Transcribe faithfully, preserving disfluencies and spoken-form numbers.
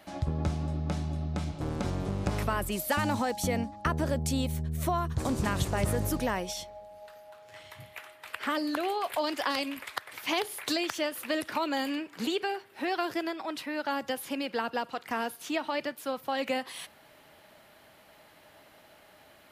Quasi Sahnehäubchen, Aperitif, Vor- und Nachspeise zugleich. Hallo und ein festliches Willkommen, liebe Hörerinnen und Hörer des Himmelblabla Podcasts, hier heute zur Folge